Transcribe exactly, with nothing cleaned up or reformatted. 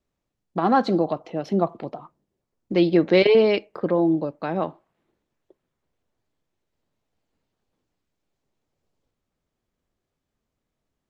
많아진 것 같아요, 생각보다. 근데 이게 왜 그런 걸까요?